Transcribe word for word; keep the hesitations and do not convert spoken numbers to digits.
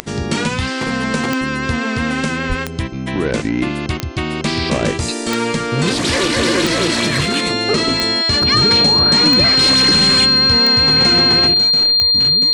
Ready, fight.